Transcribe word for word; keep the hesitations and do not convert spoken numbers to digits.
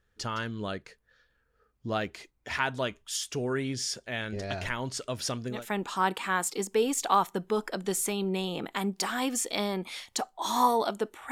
time, like like had like stories and yeah. accounts of something. Like Friend podcast is based off the book of the same name and dives in to all of the